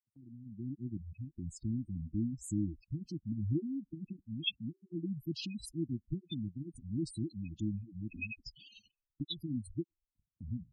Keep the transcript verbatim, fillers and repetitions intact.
Over the Titans team from B C. Patrick Mahomes, Patrick Mahomes leads the Chiefs over Cleveland against Mister Andrew White.